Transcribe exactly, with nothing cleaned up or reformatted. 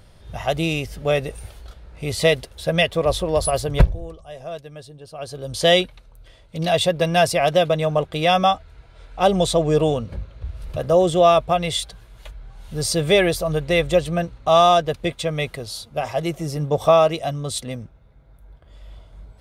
a hadith where he said, سمعت رسول الله صلى الله عليه وسلم يقول, I heard the Messenger صلى الله عليه وسلم say, إن أشد الناس عذابا يوم القيامة المصورون, that those who are punished the severest on the day of judgment are the picture makers. That hadith is in Bukhari and Muslim.